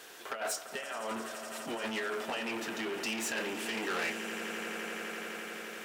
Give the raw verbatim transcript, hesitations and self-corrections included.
Press down when you're planning to do a descending fingering.